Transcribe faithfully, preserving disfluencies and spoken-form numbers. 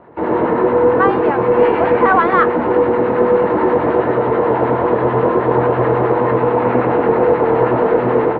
慢一点，轮子开完了。